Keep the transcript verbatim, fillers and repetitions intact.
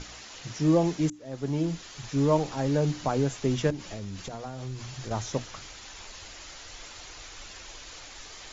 Jurong East Avenue, Jurong Island Fire Station, and Jalan Rasok.